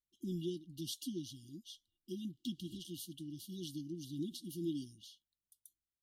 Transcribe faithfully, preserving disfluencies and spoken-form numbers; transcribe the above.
un lloc d'estiu als Alps, eren típiques les fotografies de grups d'amics i familiars.